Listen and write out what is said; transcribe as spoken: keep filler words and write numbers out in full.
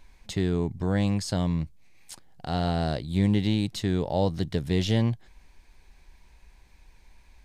to bring some uh, unity to all the division.